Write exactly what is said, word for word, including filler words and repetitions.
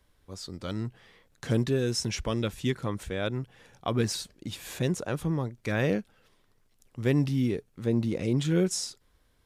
was. Und dann könnte es ein spannender Vierkampf werden. Aber es, ich fände es einfach mal geil, wenn die, wenn die Angels